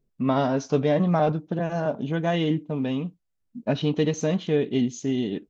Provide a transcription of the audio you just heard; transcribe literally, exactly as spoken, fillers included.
mas estou bem animado para jogar ele também. Achei interessante ele ser